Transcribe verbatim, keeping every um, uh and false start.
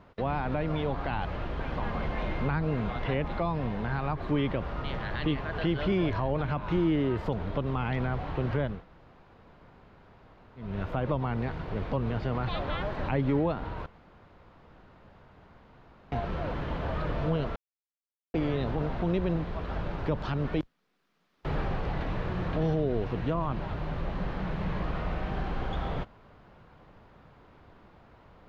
ว่าได้มีโอกาสนั่งเทสกล้องนะฮะแล้วคุยกับพี่พี่เขานะครับที่ส่งต้นไม้นะเพื่อนๆเนี่ยไซส์ประมาณเนี้ยอย่างต้นเนี้ยใช่ไหมอายุอ่ะเมื่อปีเนี่ยพวกพวกนี้เป็นเกือบพันปีโอ้โหสุดยอด